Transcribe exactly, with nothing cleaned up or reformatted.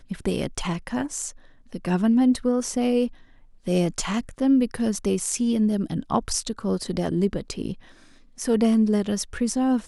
If they attack us, the government will say they attack them because they see in them an obstacle to their liberty. So then let us preserve